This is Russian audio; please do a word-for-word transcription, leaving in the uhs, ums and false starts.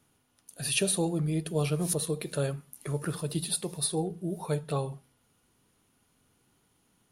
А сейчас слово имеет уважаемый посол Китая — Его Превосходительство посол У Хайтао.